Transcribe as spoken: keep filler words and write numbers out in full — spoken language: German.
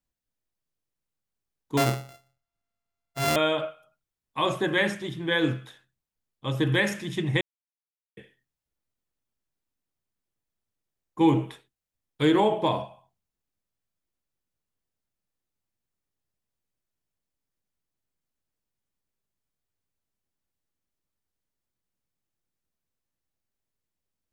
Gut. Äh, aus der westlichen Welt, aus der westlichen Hälfte. Gut. Europa.